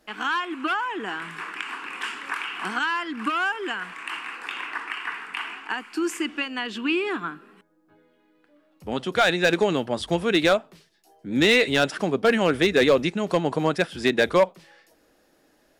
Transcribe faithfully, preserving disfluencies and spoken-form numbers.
Ras-le-bol, ras-le-bol à tous ces peines à jouir. Bon, en tout cas, Anne Hidalgo, on en pense qu'on veut, les gars. Mais il y a un truc qu'on ne peut pas lui enlever. D'ailleurs, dites-nous comme en commentaire si vous êtes d'accord.